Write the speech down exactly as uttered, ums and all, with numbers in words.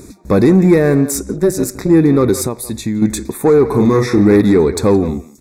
But in the end, this is clearly not a substitute for your commercial radio at home.